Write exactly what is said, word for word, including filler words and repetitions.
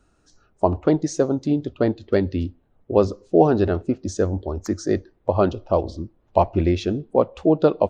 from twenty seventeen to twenty twenty was four hundred fifty-seven point six eight per one hundred thousand population, for a total of